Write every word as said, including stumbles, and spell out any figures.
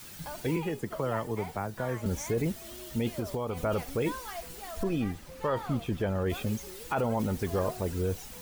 Are you here to clear out all the bad guys in the city? Make this world a better place? Please, for our future generations, I don't want them to grow up like this.